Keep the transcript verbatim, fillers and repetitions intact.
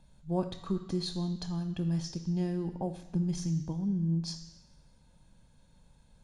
What could this one-time domestic know of the missing bonds?